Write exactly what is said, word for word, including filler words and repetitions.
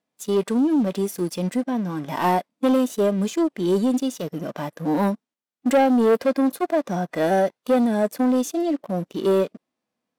其中用媒体诉前追办弄了，年龄些没收比眼睛些个要把动。这米托通粗把大个，电脑从里些年空地。